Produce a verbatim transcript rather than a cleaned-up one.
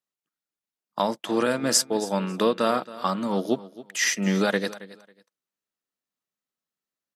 Ал туура эмес болгондо да аны угуп, түшүнүүгө аракет кылам.